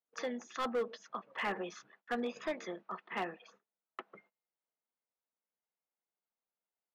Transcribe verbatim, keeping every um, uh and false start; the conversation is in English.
Certain suburbs of Paris from the center of Paris.